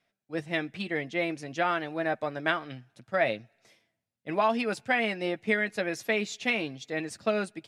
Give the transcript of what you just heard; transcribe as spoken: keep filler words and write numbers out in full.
with him Peter and James and John, and went up on the mountain to pray. And while he was praying, the appearance of his face changed, and his clothes became